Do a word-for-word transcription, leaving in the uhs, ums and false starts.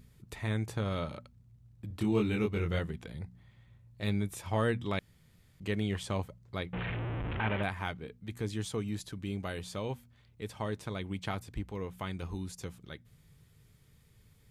tend to do a little bit of everything. And it's hard, like, getting yourself, like, out of that habit because you're so used to being by yourself. It's hard to, like, reach out to people to find the who's to, like,